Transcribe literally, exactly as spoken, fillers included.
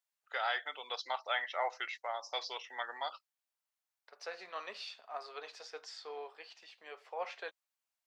geeignet und das macht eigentlich auch viel Spaß. Hast du das schon mal gemacht? Tatsächlich noch nicht. Also wenn ich das jetzt so richtig mir vorstelle,